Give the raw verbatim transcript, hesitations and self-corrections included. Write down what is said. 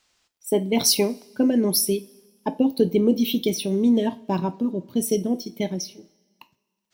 Cette version, comme annoncé, apporte des modifications mineures par rapport aux précédentes itérations.